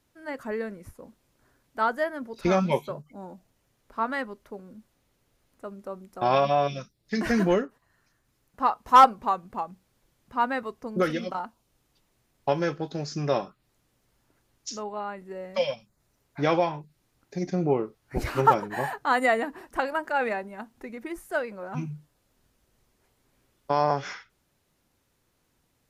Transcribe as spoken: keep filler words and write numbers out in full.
네, 관련이 있어. 낮에는 보통 안 시간 써. 어. 밤에 보통 점점점. 아, 탱탱볼? 바, 밤, 밤, 밤. 밤에 보통 그러니까 야, 쓴다. 밤에 보통 쓴다. 너가 이제 어, 야광, 탱탱볼, 뭐 그런 거 아닌가? 아니 아니야. 장난감이 아니야. 되게 필수적인 거야. 음. 아,